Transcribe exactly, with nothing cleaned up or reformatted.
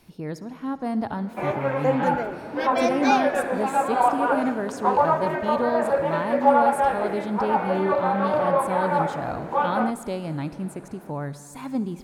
Here's what happened on February ninth. Today marks the sixtieth anniversary of the Beatles' live U S television debut on The Ed Sullivan Show. On this day in nineteen sixty-four, seventy-three